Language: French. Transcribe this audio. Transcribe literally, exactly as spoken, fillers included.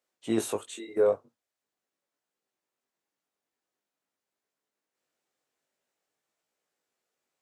qui est sorti, heu